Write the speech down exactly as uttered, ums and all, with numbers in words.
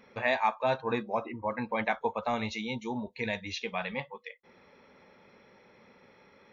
है आपका थोड़े बहुत इंपॉर्टेंट पॉइंट आपको पता होने चाहिए जो मुख्य न्यायाधीश के बारे में होते हैं।